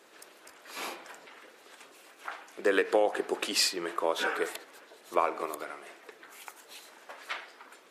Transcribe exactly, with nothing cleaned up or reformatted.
delle poche, pochissime cose che valgono veramente.